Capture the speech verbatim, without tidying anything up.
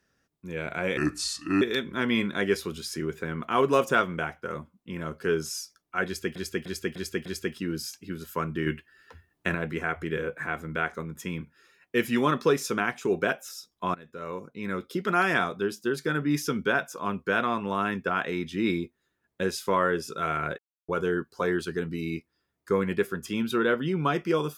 Yeah, I it's it, it, I mean, I guess we'll just see with him. I would love to have him back though, you know, because I just think, just think, just think, just think, just think he was he was a fun dude, and I'd be happy to have him back on the team. If you want to place some actual bets on it though, you know, keep an eye out. There's there's going to be some bets on bet online dot a g as far as uh, whether players are going to be going to different teams or whatever. You might be able to